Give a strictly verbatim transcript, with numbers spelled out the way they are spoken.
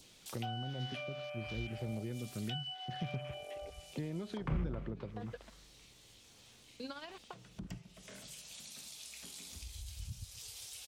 Cuando me mandan TikToks, pues ahí les ando viendo también. Que no soy fan de la plataforma. No eres fan.